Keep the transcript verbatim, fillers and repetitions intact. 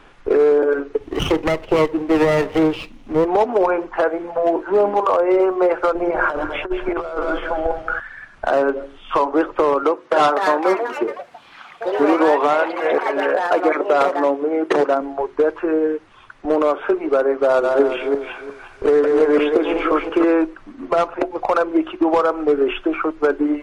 خدمت کردیم به ورزش. ما مهمترین موضوعمون آیه مهرانی همیشه که ورزشمون از سابق تا حالا برنامه بوده. یعنی واقعا اگر برنامه بلند مدت مناسبی برای ورزش نوشته شد که من فکر میکنم یکی دو بارم نوشته شد ولی